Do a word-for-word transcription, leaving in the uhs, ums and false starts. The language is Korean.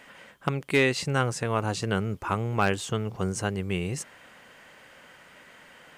함께 신앙생활 하시는 박말순 권사님이